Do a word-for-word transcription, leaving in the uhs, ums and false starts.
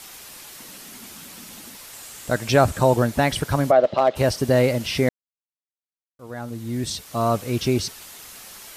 Doctor Jeff Colgren, thanks for coming by the podcast today and sharing around the use of H A C